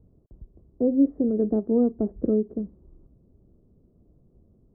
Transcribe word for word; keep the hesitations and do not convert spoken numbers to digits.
эдисон годовое постройки